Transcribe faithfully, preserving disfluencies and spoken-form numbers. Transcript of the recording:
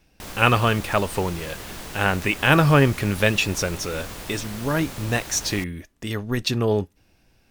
Anaheim, California, and the Anaheim Convention Center is right next to the original